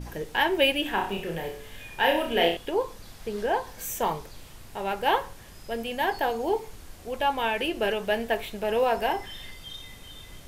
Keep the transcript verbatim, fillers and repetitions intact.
I am very happy tonight. I would like to sing a song. ಆವಾಗ ಒಂದಿನ ತಾವು ಊಟ ಮಾಡಿ ಬರೋ ಬಂದ ತಕ್ಷಣ ಬರುವಾಗ